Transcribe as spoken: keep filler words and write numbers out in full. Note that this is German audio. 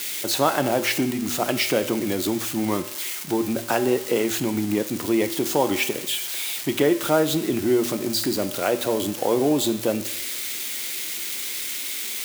Bei zweieinhalbstündigen Veranstaltungen in der Sumpfblume wurden alle elf nominierten Projekte vorgestellt. Mit Geldpreisen in Höhe von insgesamt dreitausend Euro sind dann